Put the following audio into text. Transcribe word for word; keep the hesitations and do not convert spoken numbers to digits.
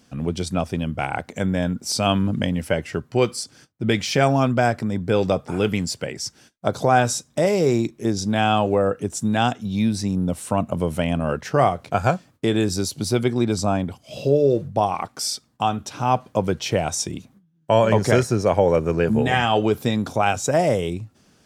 with just nothing in back. And then some manufacturer puts the big shell on back and they build up the living space. A Class A is now where it's not using the front of a van or a truck. Uh-huh. It is a specifically designed whole box on top of a chassis. Oh, okay. So this is a whole other level. Now, within Class A,